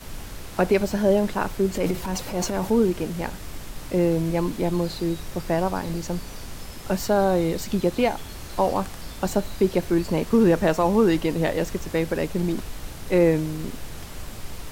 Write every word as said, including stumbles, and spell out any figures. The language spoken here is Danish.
Og derfor så havde jeg en klar følelse af, at det faktisk passer jeg overhovedet igen her. Øh, jeg, jeg må søge forfattervejen ligesom. Og så, øh, så gik jeg derover, og så fik jeg følelsen af, gud, jeg passer overhovedet igen her, jeg skal tilbage på det akademi. Øh,